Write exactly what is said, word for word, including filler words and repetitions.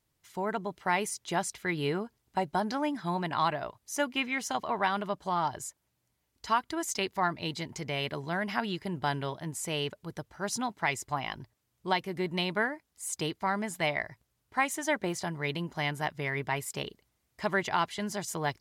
Affordable price just for you by bundling home and auto. So give yourself a round of applause. Talk to a State Farm agent today to learn how you can bundle and save with a personal price plan. Like a good neighbor, State Farm is there. Prices are based on rating plans that vary by state. Coverage options are selected